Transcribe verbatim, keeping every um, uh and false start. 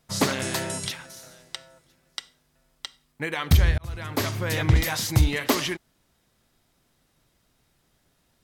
Nedám čaj, ale dám kafe, je mi jasný, jakože